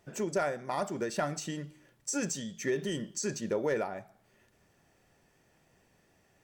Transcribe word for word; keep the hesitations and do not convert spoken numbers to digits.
住在马祖的乡亲自己决定自己的未来。